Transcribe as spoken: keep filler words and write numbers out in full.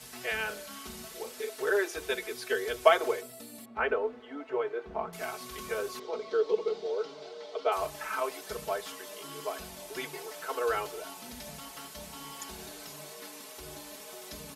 And where is it that it gets scary? And by the way, I know you joined this podcast because you want to hear a little bit more about how you can apply streaking in your life. Believe me, we're coming around to that.